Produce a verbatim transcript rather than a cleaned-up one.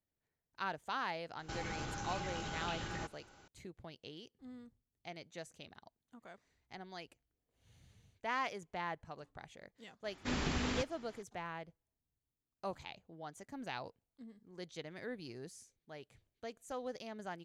out of five on Goodreads. All the way now I think it was like two point eight, mm. and it just came out. Okay. And I'm like, that is bad public pressure. Yeah. Like, if a book is bad, okay, once it comes out, mm-hmm. legitimate reviews, like, like so with Amazon, you